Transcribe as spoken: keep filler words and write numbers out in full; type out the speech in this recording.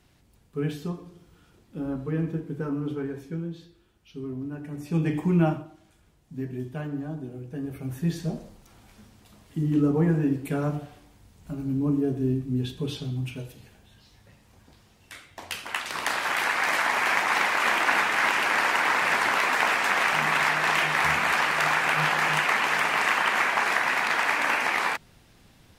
Por esto uh, voy a interpretar unas variaciones sobre una canción de cuna de Bretaña, de la Bretaña francesa, y la voy a dedicar a la memoria de mi esposa Montserrat Figueras.